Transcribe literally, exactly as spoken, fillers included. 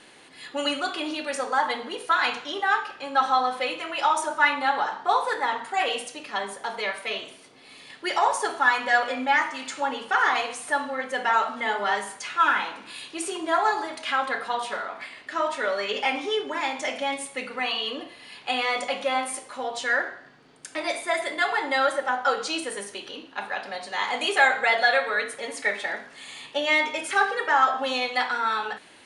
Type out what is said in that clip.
When we look in Hebrews eleven, we find Enoch in the Hall of Faith, and we also find Noah. Both of them praised because of their faith. We also find, though, in Matthew twenty-five, some words about Noah's time. You see, Noah lived countercultural, culturally, and he went against the grain and against culture. And it says that no one knows about, oh, Jesus is speaking. I forgot to mention that. And these are red letter words in Scripture. And it's talking about when... Um,